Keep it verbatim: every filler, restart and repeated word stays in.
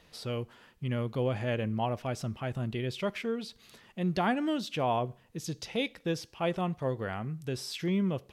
So, you know, go ahead and modify some Python data structures. And Dynamo's job is to take this Python program, this stream of